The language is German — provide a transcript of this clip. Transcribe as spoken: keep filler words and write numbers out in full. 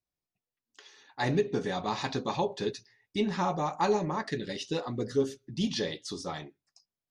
Ein Mitbewerber hatte behauptet, Inhaber aller Markenrechte am Begriff D J zu sein.